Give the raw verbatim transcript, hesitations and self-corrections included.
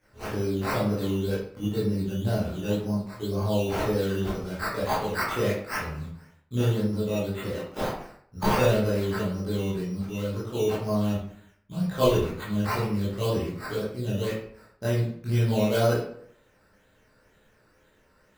to somebody that you didn't even know. They want to do a whole series of asbestos checks and millions of other checks and surveys on the buildings, whereas of course my my colleagues, my senior colleagues, uh, you know, they, they knew more about it.